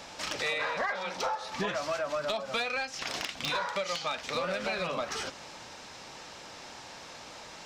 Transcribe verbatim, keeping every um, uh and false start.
Eh, mora, mora, mora, dos mora. perras y dos perros machos, dos hembras y dos machos.